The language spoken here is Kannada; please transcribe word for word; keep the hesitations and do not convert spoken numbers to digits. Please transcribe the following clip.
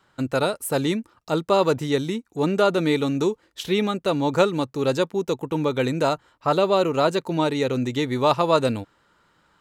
ನಂತರ ಸಲೀಂ ಅಲ್ಪಾವಧಿಯಲ್ಲಿ ಒಂದಾದ ಮೇಲೊಂದು ಶ್ರೀಮಂತ ಮೊಘಲ್ ಮತ್ತು ರಜಪೂತ ಕುಟುಂಬಗಳಿಂದ ಹಲವಾರು ರಾಜಕುಮಾರಿಯರೊಂದಿಗೆ ವಿವಾಹವಾದನು.